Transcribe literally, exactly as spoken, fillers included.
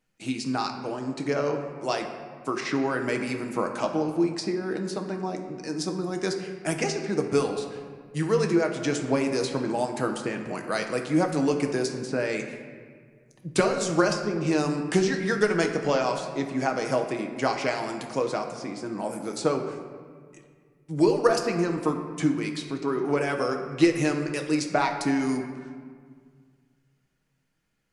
he's not going to go, like, for sure, and maybe even for a couple of weeks here in something like in something like this. And I guess if you're the Bills, you really do have to just weigh this from a long-term standpoint, right? Like, you have to look at this and say, does resting him, because you're, you're going to make the playoffs if you have a healthy Josh Allen to close out the season and all things like that. So will resting him for two weeks, for three, whatever, get him at least back to